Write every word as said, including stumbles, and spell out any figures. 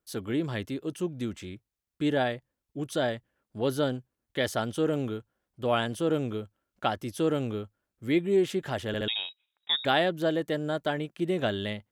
सगळी म्हायती अचूक दिवची, पिराय, उंचाय, वजन, केंसांचो रंग, दोळ्यांचो रंग, कातीचो रंग, वेगळीं अशीं खाशेलां गायब जाले तेन्ना तांणी कितें घाल्लें